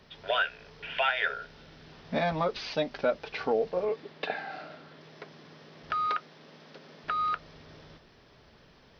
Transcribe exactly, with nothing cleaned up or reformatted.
One, fire. And let's sink that patrol boat.